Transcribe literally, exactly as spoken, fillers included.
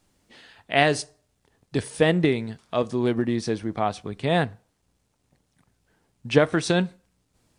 as defending of the liberties as we possibly can. Jefferson,